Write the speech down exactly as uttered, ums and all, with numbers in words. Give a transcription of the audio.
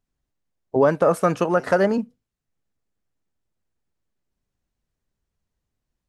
هو انت اصلا شغلك خدمي؟